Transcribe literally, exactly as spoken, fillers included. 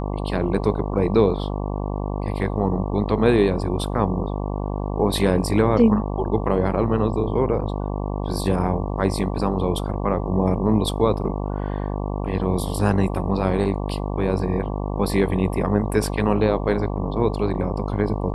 y que a él le toque por ahí dos, que quede como en un punto medio y así buscamos. O si a él sí le va a dar Sí. con Hamburgo para viajar al menos dos horas, pues ya ahí sí empezamos a buscar para acomodarnos los cuatro. Pero, o sea, necesitamos saber el qué puede hacer, o si definitivamente es que no le da para irse con nosotros y le va a tocar ese